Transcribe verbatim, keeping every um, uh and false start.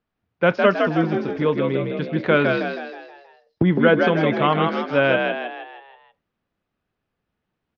that starts to lose its appeal to me, just because we've read so many comics that